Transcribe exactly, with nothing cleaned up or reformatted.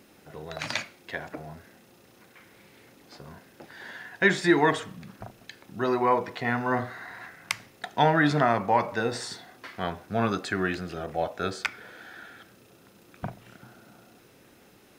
the lens cap on. So as you see, it works really well with the camera. Only reason I bought this, well, one of the two reasons that I bought this,